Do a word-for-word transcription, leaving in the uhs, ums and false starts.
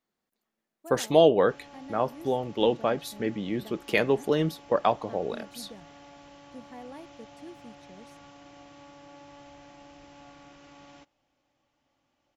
For small work, mouth-blown blowpipes may be used with candle flames or alcohol lamps. To highlight the two features,